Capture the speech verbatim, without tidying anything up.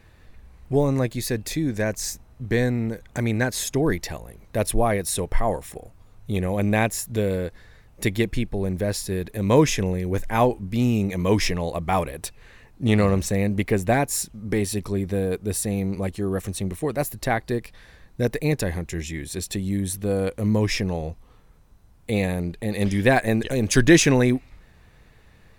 Well, and like you said too, that's been, I mean, that's storytelling. That's why it's so powerful, you know, and that's the, to get people invested emotionally without being emotional about it. You know what I'm saying? Because that's basically the, the same, like you were referencing before, that's the tactic that the anti-hunters use, is to use the emotional and, and, and do that. And, yeah. and traditionally,